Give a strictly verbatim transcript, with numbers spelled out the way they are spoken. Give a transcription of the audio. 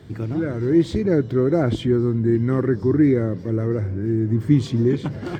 ¿no? Claro, ese era otro Horacio, donde no recurría a palabras eh, difíciles,